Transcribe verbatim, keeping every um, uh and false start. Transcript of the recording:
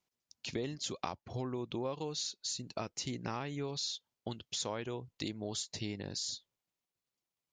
Quellen zu Apollodoros sind Athenaios und Pseudo-Demosthenes.